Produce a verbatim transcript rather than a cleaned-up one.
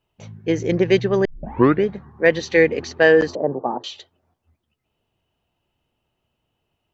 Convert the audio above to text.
is individually routed, registered, exposed, and washed.